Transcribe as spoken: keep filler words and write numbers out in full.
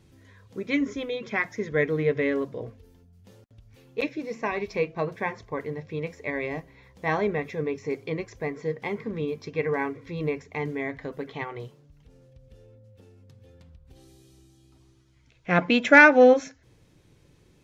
We didn't see many taxis readily available. If you decide to take public transport in the Phoenix area, Valley Metro makes it inexpensive and convenient to get around Phoenix and Maricopa County. Happy travels!